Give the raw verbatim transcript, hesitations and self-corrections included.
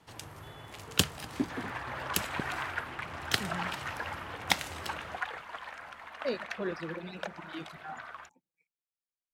E quello sicuramente ti aiuta.